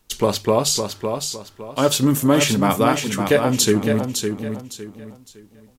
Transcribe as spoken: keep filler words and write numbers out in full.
Plus plus plus plus plus plus. I have some information about that, which we'll get onto. Get onto.